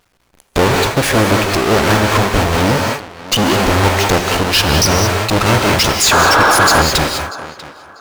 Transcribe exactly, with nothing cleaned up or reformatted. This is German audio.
Dort beförderte er eine Kompanie, die in der Hauptstadt Kinshasa die Radiostation schützen sollte.